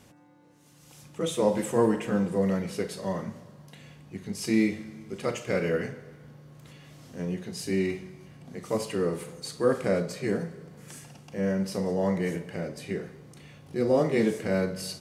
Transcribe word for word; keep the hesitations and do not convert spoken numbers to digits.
First of all, before we turn the V O ninety-six on, you can see the touchpad area, and you can see a cluster of square pads here and some elongated pads here. The elongated pads